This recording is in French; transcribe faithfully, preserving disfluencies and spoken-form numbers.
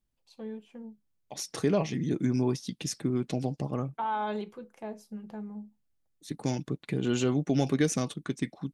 sur YouTube. Oh, c'est très large, les vidéos humoristiques. Qu'est-ce que t'entends par là? Ah, les podcasts notamment. C'est quoi un podcast? J'avoue, pour moi, un podcast, c'est un truc que t'écoutes